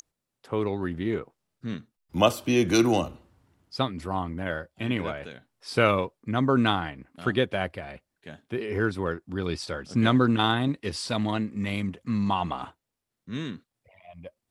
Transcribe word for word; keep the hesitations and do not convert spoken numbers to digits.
Total Review. Hmm. Must be a good one. Something's wrong there. Anyway, there. So number nine, oh. forget that guy. Okay. Here's where it really starts. Okay. Number nine is someone named Mama. Mm. And